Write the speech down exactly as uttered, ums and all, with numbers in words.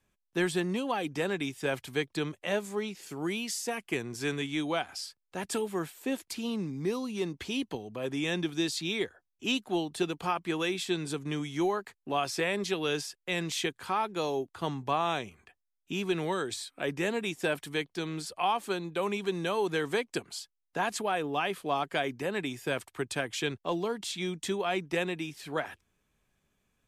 There's a new identity theft victim every three seconds in the U S That's over fifteen million people by the end of this year, equal to the populations of New York, Los Angeles, and Chicago combined. Even worse, identity theft victims often don't even know they're victims. That's why LifeLock Identity Theft Protection alerts you to identity threat.